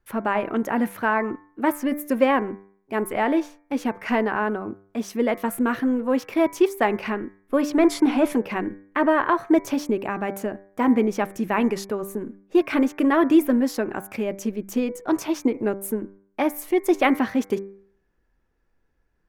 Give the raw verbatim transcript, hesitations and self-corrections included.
vorbei und alle fragen, was willst du werden? Ganz ehrlich, ich habe keine Ahnung. Ich will etwas machen, wo ich kreativ sein kann, wo ich Menschen helfen kann, aber auch mit Technik arbeite. Dann bin ich auf Divine gestoßen. Hier kann ich genau diese Mischung aus Kreativität und Technik nutzen. Es fühlt sich einfach richtig